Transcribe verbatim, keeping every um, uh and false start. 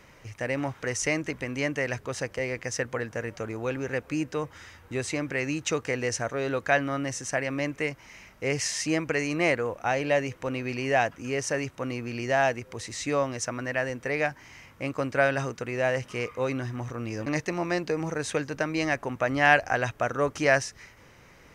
Estaremos presentes y pendientes de las cosas que haya que hacer por el territorio. Vuelvo y repito, yo siempre he dicho que el desarrollo local no necesariamente es siempre dinero, hay la disponibilidad y esa disponibilidad, disposición, esa manera de entrega he encontrado en las autoridades que hoy nos hemos reunido. En este momento hemos resuelto también acompañar a las parroquias